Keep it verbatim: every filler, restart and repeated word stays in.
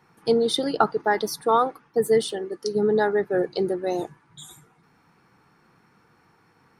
Initially occupied a strong position with the Yamuna River in the rear.